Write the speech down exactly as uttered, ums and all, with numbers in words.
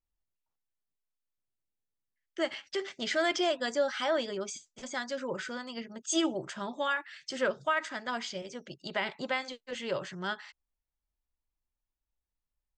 对，就你说的这个，就还有一个游戏，就像就是我说的那个什么击鼓传花儿，就是花传到谁，就比一般一般就就是有什么